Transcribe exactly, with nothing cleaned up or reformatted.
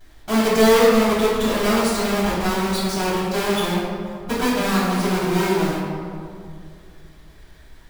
On the day when the doctor announced to him that Magnus was out of danger, the good man was in a ruler.